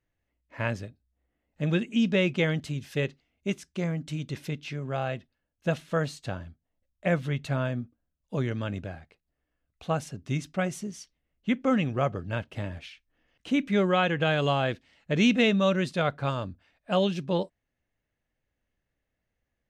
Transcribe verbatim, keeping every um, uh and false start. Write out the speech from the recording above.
has it. And with eBay Guaranteed Fit, it's guaranteed to fit your ride the first time, every time, or your money back. Plus, at these prices, you're burning rubber, not cash. Keep your ride or die alive at ebay motors dot com. Eligible